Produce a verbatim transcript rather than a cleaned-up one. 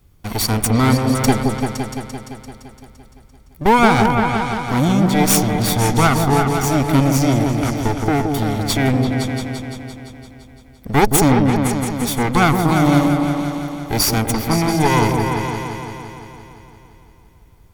Asantman Boa Wayin Jesse so Bafo Zi Kanzi Apropos Ki Change Britain so Bafo Asantman World